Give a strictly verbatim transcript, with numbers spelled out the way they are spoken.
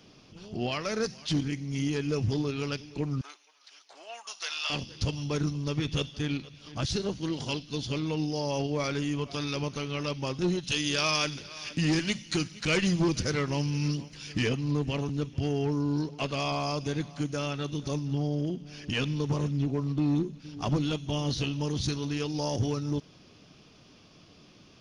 വളരെ ചുരുങ്ങിയ ലഫ്ളുകളെ കൊണ്ട് കൂടുതൽ അർത്ഥം വരുന്ന വിധത്തിൽ അഷ്റഫുൽ ഖൽഖ് സല്ലല്ലാഹു അലൈഹി വസല്ലമ തങ്ങളെ മദ്ഹ് ചെയ്യാൻ എനിക്ക് കഴിവ് തരണം എന്ന് പറഞ്ഞപ്പോൾ അതാ നിനക്ക് ഞാനത് തന്നു എന്ന് പറഞ്ഞുകൊണ്ട് അബുൽ അബ്ബാസ് അൽ മർസി റളിയല്ലാഹു അൻഹു